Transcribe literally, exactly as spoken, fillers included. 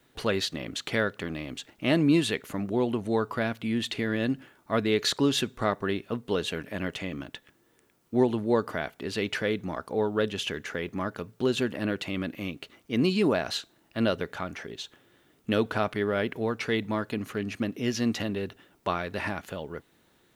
Place names, character names, and music from World of Warcraft used herein are the exclusive property of Blizzard Entertainment. World of Warcraft is a trademark or registered trademark of Blizzard Entertainment, Incorporated in the U S and other countries. No copyright or trademark infringement is intended by the Halfel Report.